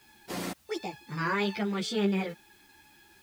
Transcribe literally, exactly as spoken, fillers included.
Uite, hai că mă și enerv.